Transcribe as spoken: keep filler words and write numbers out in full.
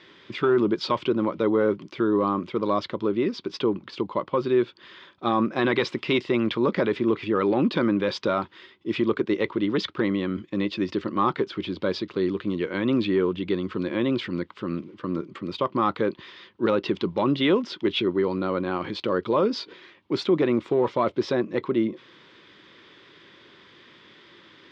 through, a little bit softer than what they were through um, through the last couple of years, but still still quite positive. Um, and I guess the key thing to look at, if you look, if you're a long-term investor, if you look at the equity risk premium in each of these different markets, which is basically looking at your earnings yield you're getting from the earnings from the from from the from the stock market relative to bond yields, which we all know are now historic lows, we're still getting four or five percent equity